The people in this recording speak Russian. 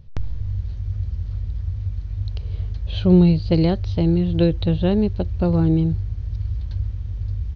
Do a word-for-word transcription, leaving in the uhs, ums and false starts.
шумоизоляция между этажами под полами